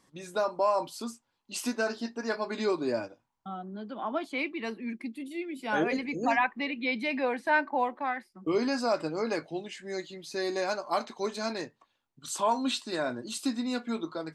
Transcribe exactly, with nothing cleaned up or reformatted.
bizden bağımsız istediği hareketleri yapabiliyordu yani. Anladım ama şey biraz ürkütücüymüş yani. Evet, öyle bir evet. Karakteri gece görsen korkarsın. Öyle zaten öyle konuşmuyor kimseyle. Hani artık hoca hani salmıştı yani. İstediğini yapıyorduk hani.